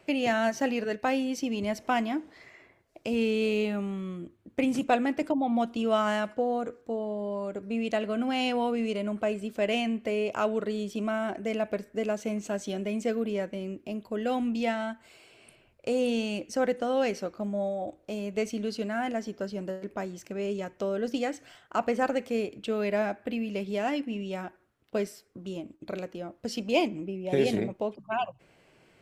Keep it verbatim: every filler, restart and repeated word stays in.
Quería salir del país y vine a España, em, principalmente como motivada por, por vivir algo nuevo, vivir en un país diferente, aburridísima de la, per- de la sensación de inseguridad en, en Colombia, eh, sobre todo eso, como eh, desilusionada de la situación del país que veía todos los días, a pesar de que yo era privilegiada y vivía pues bien, relativa, pues sí bien, vivía Sí, bien, no me sí. puedo quejar.